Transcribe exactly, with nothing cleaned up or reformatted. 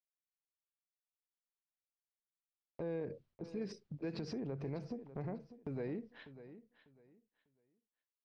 Eh, sí, es- de hecho sí, la atinaste. Ajá, desde ahí.